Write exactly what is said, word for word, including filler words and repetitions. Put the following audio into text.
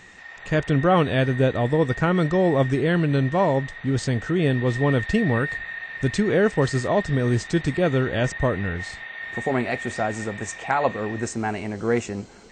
Captain Brown added that although the common goal of the airmen involved, U S and Korean, was one of teamwork, the two air forces ultimately stood together as partners. Performing exercises of this caliber with this amount of integration